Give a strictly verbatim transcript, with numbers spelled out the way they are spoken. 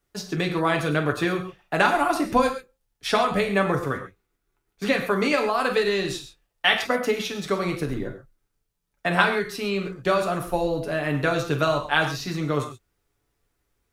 DeMeco Ryans on number two. And I would honestly put Sean Payton number three. Again, for me, a lot of it is expectations going into the year and how your team does unfold and does develop as the season goes